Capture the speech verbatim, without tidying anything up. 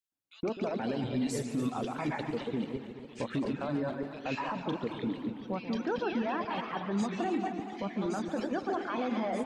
يطلق عليه اسم الحب التركي، وفي إيطاليا الحب التركي، وفي تونس الحب المصري، وفي مصر يطلق عليها